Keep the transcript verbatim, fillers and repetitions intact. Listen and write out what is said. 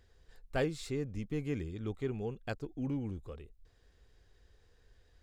তাই সে দ্বীপে গেলে লোকের মন এত উড়ু উড়ু করে